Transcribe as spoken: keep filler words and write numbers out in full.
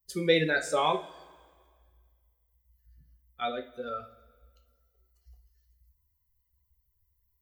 to be made in that song. I like the